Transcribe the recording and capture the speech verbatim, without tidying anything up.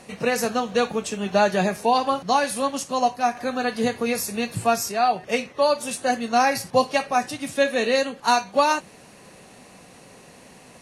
A empresa não deu continuidade à reforma. Nós vamos colocar a câmera de reconhecimento facial em todos os terminais, porque a partir de fevereiro a guarda